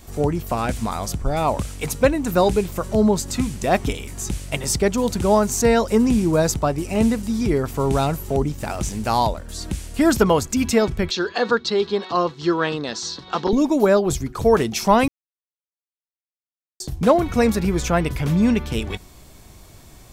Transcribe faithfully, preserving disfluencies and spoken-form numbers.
forty-five miles per hour. It's been in development for almost two decades and is scheduled to go on sale in the U S by the end of the year for around forty thousand dollars. Here's the most detailed picture ever taken of Uranus. A beluga whale was recorded trying. No one claims that he was trying to communicate with